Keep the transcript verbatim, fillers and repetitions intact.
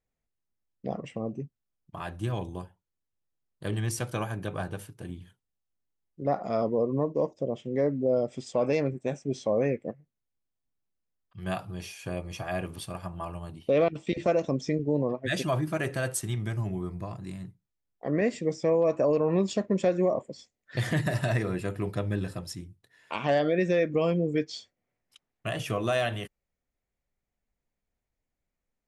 لا مش معدي. معديها والله. يا ابني ميسي اكتر واحد جاب اهداف في التاريخ. لا آه، بقى رونالدو اكتر عشان جايب آه، في السعوديه، ما تتحسب السعوديه كمان. لا مش مش عارف بصراحة المعلومة دي. تقريبا في فرق خمسين جون ولا حاجه ماشي، كده. ما في فرق ثلاث سنين بينهم وبين بعض يعني. ماشي، بس هو أو رونالدو شكله مش عايز يوقف اصلا. ايوه شكله مكمل ل خمسين. هيعمل ايه زي ابراهيموفيتش؟ ماشي والله يعني.